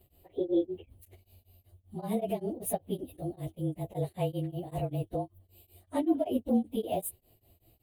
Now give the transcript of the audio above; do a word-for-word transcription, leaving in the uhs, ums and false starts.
pakinig. Mahalagang usapin itong ating tatalakayin ngayong araw na ito. Ano ba itong T S